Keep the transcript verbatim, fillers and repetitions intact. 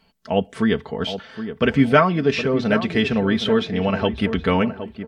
All free, of course. All free, of but course. If you value the show as an educational resource and you want to help keep it going,